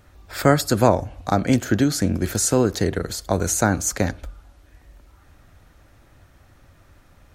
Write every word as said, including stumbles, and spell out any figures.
First of all, I'm introducing the facilitators of the science camp.